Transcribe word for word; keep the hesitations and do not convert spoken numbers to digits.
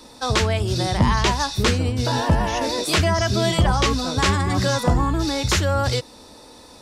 The way that I feel, you gotta put it all on the line, cause I wanna make sure it